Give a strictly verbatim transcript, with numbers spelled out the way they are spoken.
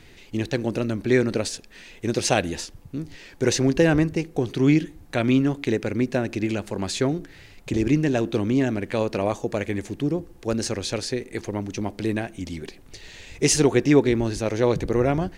y no está encontrando empleo en otras, en otras áreas. Pero simultáneamente construir caminos que le permitan adquirir la formación, que le brinden la autonomía en el mercado de trabajo para que en el futuro puedan desarrollarse en forma mucho más plena y libre. Ese es el objetivo que hemos desarrollado de este programa.